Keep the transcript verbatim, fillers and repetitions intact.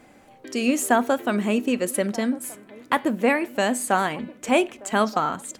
Do you suffer from hay fever symptoms? At the very first sign, take Telfast.